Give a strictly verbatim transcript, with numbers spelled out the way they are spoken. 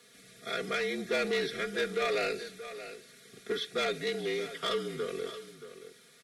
Uh, my income is one hundred dollars. Krishna give me one thousand dollars.